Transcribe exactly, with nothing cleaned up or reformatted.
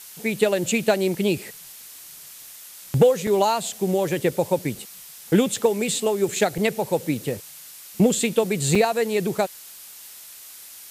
Pochopíte len čítaním kníh. Božiu lásku môžete pochopiť. Ľudskou myslou ju však nepochopíte. Musí to byť zjavenie Ducha